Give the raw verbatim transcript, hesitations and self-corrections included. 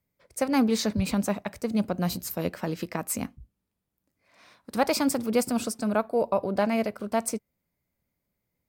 Chcę w najbliższych miesiącach aktywnie podnosić swoje kwalifikacje. W dwa tysiące dwudziestym szóstym roku o udanej rekrutacji